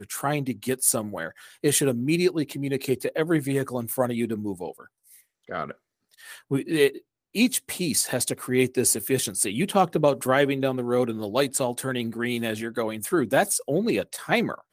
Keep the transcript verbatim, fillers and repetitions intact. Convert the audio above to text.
You're trying to get somewhere. It should immediately communicate to every vehicle in front of you to move over. Got it. We, it each piece has to create this efficiency. You talked about driving down the road and the lights all turning green as you're going through. That's only a timer.